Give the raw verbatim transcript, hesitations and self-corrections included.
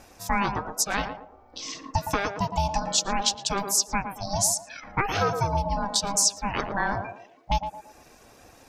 For another time, the fact that they don't charge transfer fees or have a minimal transfer amount